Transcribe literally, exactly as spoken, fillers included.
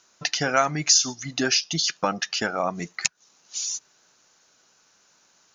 Keramik sowie der Stichbandkeramik.